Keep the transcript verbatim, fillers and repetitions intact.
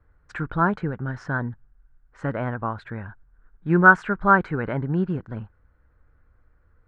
"To reply to it, my son," said Anne of Austria. "You must reply to it, and immediately."